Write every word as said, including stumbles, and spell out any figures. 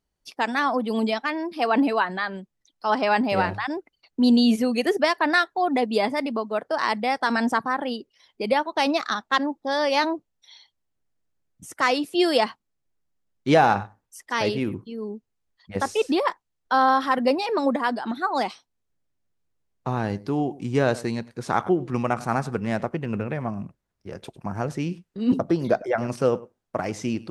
karena ujung-ujungnya kan hewan-hewanan. Kalau Ya. hewan-hewanan mini zoo gitu sebenarnya karena aku udah biasa di Bogor tuh ada taman safari. Jadi aku kayaknya akan ke yang Skyview ya, Iya, Skyview. Skyview. Tapi Yes. dia eh, harganya emang udah agak mahal ya. Ah, itu iya seingat se- aku belum pernah ke sana sebenarnya, tapi denger-denger emang ya cukup mahal sih. Hmm. Tapi nggak yang se pricey itu.